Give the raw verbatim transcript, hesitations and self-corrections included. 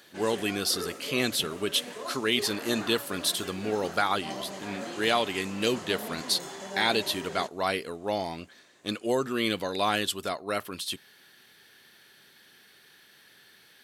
Worldliness is a cancer which creates an indifference to the moral values. In reality, a no difference attitude about right or wrong, an ordering of our lives without reference to